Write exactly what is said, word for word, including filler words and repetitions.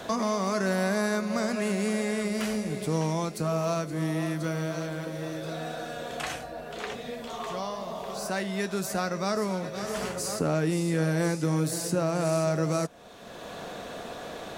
Mani Chota Bibe Sayyidu Sarvaru Sayyidu Sarvaru